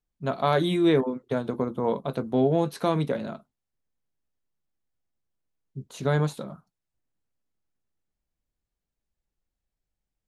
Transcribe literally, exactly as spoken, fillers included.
な、あいうえおみたいなところと、あと母音を使うみたいな。違いました？